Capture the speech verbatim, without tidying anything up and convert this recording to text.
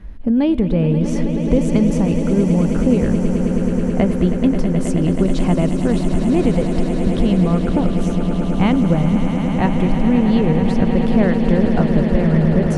In later days, this insight grew more clear, as the intimacy which had at first permitted it became more close, and when, after three years of the character of the Baron Ritz